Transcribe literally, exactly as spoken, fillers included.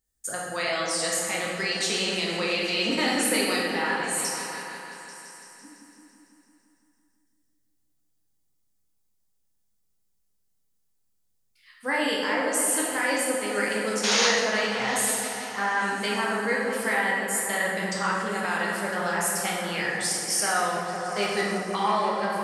Of whales just kind of reaching and waving as they went past. Right, I was surprised that they were able to do it, but I guess um, they have a group of friends that have been talking about it for the last ten years. So they've been all of